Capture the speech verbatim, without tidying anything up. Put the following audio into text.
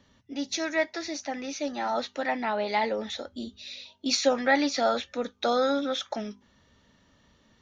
Dichos retos están diseñados por Anabel Alonso y, y son realizados por todos los concursantes.